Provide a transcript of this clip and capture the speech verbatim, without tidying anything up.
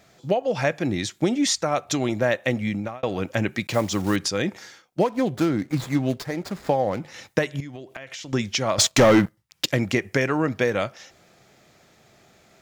what will happen is when you start doing that and you nail it and it becomes a routine, what you'll do is you will tend to find that you will actually just go and get better and better